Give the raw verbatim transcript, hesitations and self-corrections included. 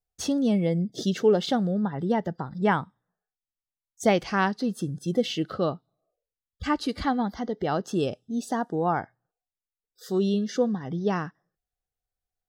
青年人提出了圣母玛利亚的榜样。在他最紧急的时刻，他去看望他的表姐伊撒伯尔。福音说玛利亚